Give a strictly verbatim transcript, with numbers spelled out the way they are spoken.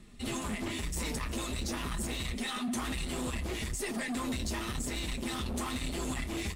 Sitaki unijaze kila mtu anijue, sipendi unijaze kila mtu anijue.